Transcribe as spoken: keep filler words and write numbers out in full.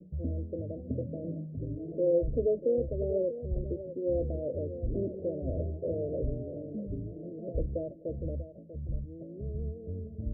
and some other different words, because I feel like a lot of the times we hear about like eternals or like like that's like much